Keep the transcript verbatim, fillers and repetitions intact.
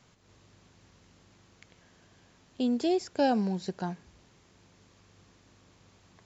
индейская музыка